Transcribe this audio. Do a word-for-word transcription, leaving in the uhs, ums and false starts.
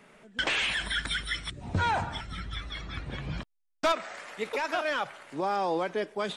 Sir ये क्या कर रहे हैं आप? वाह व्हाट ए क्वेश्चन।